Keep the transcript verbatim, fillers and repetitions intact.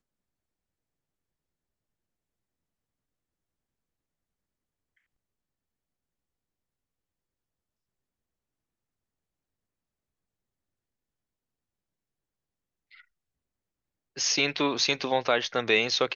Sinto, sinto vontade também, só que